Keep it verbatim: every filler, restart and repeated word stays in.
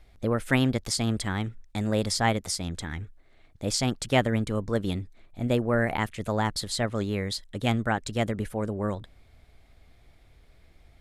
They were framed at the same time, and laid aside at the same time. They sank together into oblivion, and they were, after the lapse of several years, again brought together before the world.